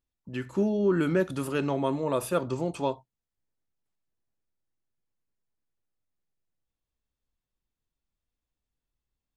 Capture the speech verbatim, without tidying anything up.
Du coup, le mec devrait normalement la faire devant toi.